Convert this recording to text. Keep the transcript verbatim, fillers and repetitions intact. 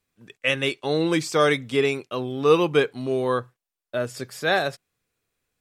and they only started getting a little bit more uh, success